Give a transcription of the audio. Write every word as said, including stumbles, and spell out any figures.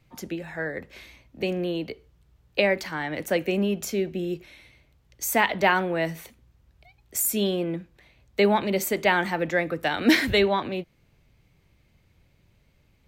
to be heard. They need airtime. It's like they need to be sat down with, seen. They want me to sit down and have a drink with them. They want me